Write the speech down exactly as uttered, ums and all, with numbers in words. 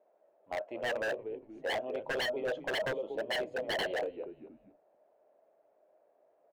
Martin Orbek, Zeanuriko lanbide eskolako zuzendari zen garaian.